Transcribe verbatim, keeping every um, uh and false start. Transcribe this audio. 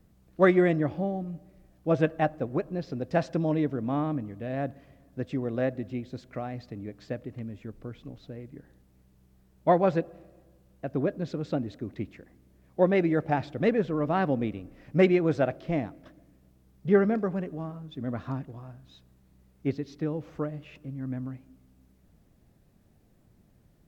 Were you in your home? Was it at the witness and the testimony of your mom and your dad that you were led to Jesus Christ and you accepted Him as your personal Savior? Or was it at the witness of a Sunday school teacher? Or maybe your pastor? Maybe it was a revival meeting. Maybe it was at a camp. Do you remember when it was? Do you remember how it was? Is it still fresh in your memory?